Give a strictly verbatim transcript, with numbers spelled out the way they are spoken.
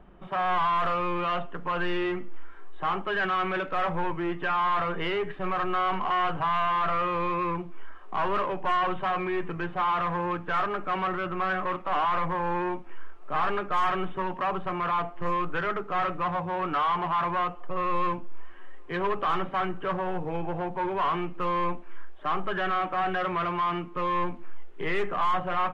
सार अष्टपदी संत जना मिलकर हो विचार, एक सिमर नाम आधार। और उपाव सामीत विसार हो, चरण कमल हृदय और तार हो। कारण कारण सो प्रभ समरथ, दृढ़ कर गह हो नाम हरवथ। एहो तन संच हो होव हो भगवंत, संत जना का निर्मल मंत। एक आसरा